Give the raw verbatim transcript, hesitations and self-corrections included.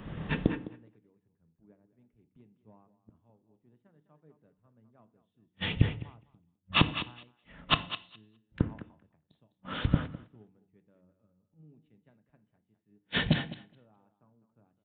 那个流程很不一样，这边可以变装，然后我觉得现在的消费者他们要的是话题好嗨、好吃、好好的感受。那其实我们觉得，呃，目前这样的看起来，其实家庭课啊、商务课啊，